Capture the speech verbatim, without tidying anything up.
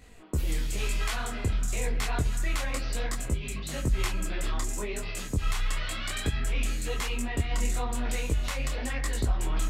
Here he comes, here comes Speed Racer. He's a demon on wheels. He's a demon and he's gonna be chasing after someone.